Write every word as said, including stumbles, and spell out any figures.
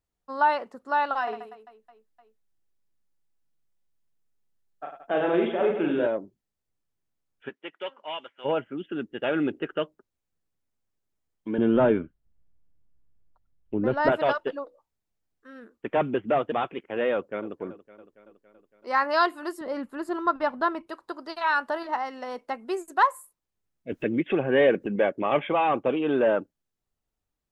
تطلعي تطلعي لايف. انا ماليش قوي في ال- في التيك توك، اه بس هو الفلوس اللي بتتعمل من التيك توك من اللايف، والناس بقى باللايف اللي تقعد هو ت- بلو... مم. تكبس بقى وتبعت لك هدايا والكلام ده كله. يعني هو الفلوس الفلوس اللي هم بياخدوها من التيك توك دي عن طريق اله- التكبيس بس. التكبيس والهدايا اللي بتتبعت، ما اعرفش بقى عن طريق ال-